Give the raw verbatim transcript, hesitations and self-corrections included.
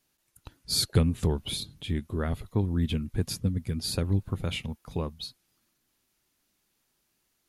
Scunthorpe's geographical region pits them against several professional clubs.